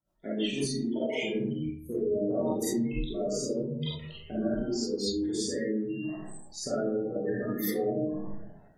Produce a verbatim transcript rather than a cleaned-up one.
And you should see the option for writing to ourselves, and that is also the same style that we have before.